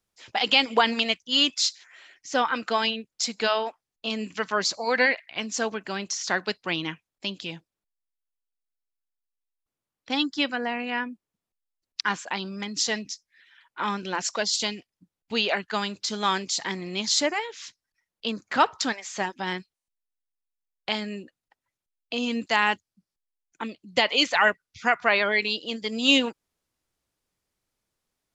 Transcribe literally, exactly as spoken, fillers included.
But again, one minute each. So I'm going to go in reverse order. And so we're going to start with Brina. Thank you. Thank you, Valeria. As I mentioned on the last question, we are going to launch an initiative in COP twenty-seven. And in that, um, that is our priority in the new